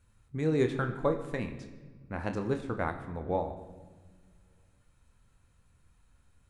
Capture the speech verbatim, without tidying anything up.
Amelia turned quite faint, and I had to lift her back from the wall.